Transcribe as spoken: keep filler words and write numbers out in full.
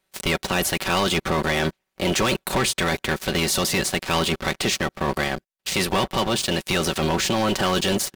the Applied Psychology program and joint course director for the Associate Psychology Practitioner program. She's well published in the fields of emotional intelligence,